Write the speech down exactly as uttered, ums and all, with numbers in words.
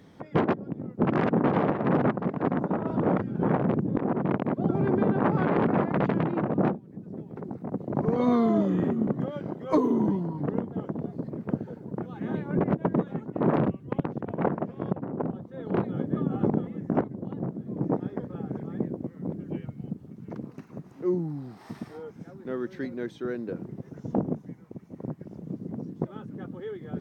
Ooh, no retreat, no surrender.